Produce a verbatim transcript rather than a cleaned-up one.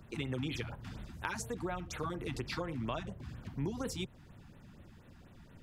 in Indonesia. As the ground turned into churning mud, mullahs